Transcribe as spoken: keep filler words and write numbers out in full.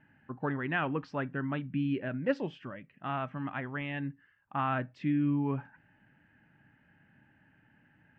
recording right now, it looks like there might be a missile strike uh, from Iran uh, to